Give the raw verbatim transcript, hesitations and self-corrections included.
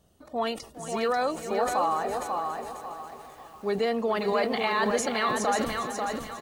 point zero four five. We're then going to go ahead and add this amount inside.